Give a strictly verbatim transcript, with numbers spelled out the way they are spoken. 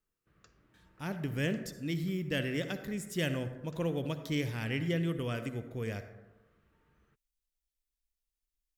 Advent nĩ ihinda rĩrĩa akristiano makoragwo makĩharĩria nĩ ũndũ wa thigũkũ ya